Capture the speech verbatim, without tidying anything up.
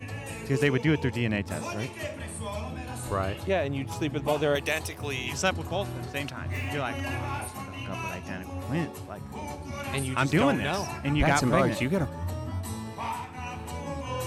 Because they would do it through D N A tests, right? Right. Yeah, and you'd sleep with both. They're identically. You slept with both at the same time. You're like, oh, I just hook up with identical twins. Like, and you just I'm doing don't this. Know. And you That's got pregnant. You gotta.